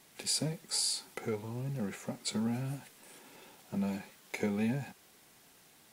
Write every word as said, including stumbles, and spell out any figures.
Dissex, Purloin, a Refractor Rare, and a Curlier.